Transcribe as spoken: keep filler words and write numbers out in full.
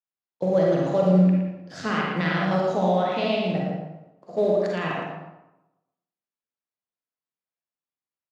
โอ้ยเหมือนคนขาดน้ำแล้วคอแห้งแบบโคกคาก